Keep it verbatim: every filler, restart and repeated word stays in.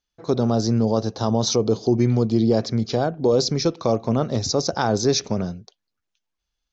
هر کدام از این نقاط تماس را به خوبی مدیریت می‌کرد باعث می‌شد کارکنان احساس ارزش کنند.